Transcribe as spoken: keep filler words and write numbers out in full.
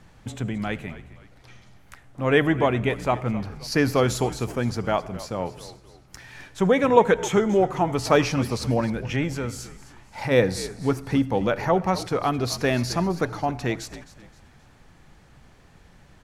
to be making. Not everybody gets up and says those sorts of things about themselves. So we're going to look at two more conversations this morning that Jesus has with people that help us to understand some of the context